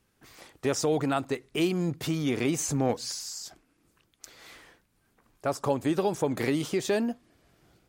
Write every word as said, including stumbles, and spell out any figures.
Der sogenannte Empirismus. Das kommt wiederum vom Griechischen